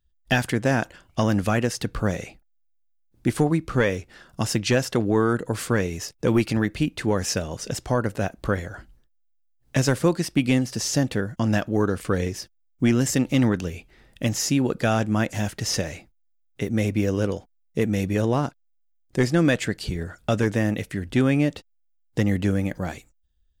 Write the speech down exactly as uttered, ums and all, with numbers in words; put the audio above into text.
After that, I'll invite us to pray. Before we pray, I'll suggest a word or phrase that we can repeat to ourselves as part of that prayer. As our focus begins to center on that word or phrase, we listen inwardly and see what God might have to say. It may be a little, it may be a lot. There's no metric here other than if you're doing it, then you're doing it right.